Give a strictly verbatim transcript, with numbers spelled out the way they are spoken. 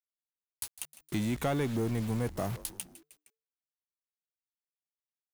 Ìyíkálẹ̀gbẹ́ onígun mẹ́ta.